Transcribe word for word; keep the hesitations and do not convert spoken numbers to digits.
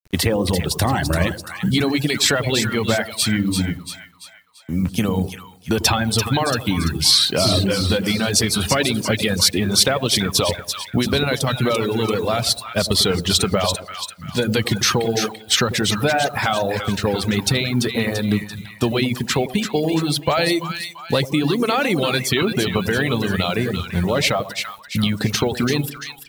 A tale as old as time, right? You know, we can extrapolate and go back to, you know, the times of monarchies uh, that, that the United States was fighting against in establishing itself. We, Ben and I talked about it a little bit last episode, just about the, the control structures of that, how control is maintained, and the way you control people is by, like the Illuminati wanted to, the Bavarian Illuminati and, and Weishaupt, you control through inf